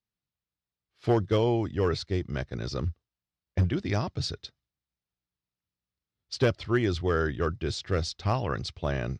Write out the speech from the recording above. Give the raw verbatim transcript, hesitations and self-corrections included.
Forgo your escape mechanism and do the opposite. Step three is where your distress tolerance plan